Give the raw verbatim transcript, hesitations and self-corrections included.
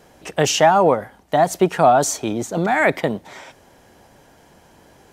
a shower. That's because he's American.